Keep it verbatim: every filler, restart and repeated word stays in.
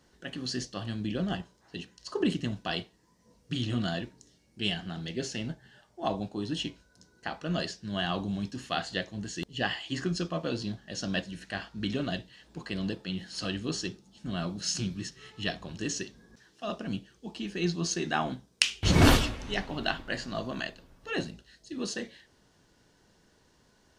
para que você se torne um bilionário. Ou seja, descobrir que tem um pai bilionário, ganhar na Mega Sena ou alguma coisa do tipo. Cá pra nós, não é algo muito fácil de acontecer. Já risca no seu papelzinho essa meta de ficar bilionário, porque não depende só de você. Não é algo simples de acontecer. Fala pra mim, o que fez você dar um start e acordar para essa nova meta? Por exemplo, se você